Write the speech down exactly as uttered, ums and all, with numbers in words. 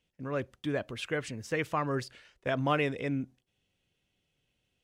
and really do that prescription and save farmers that money in, in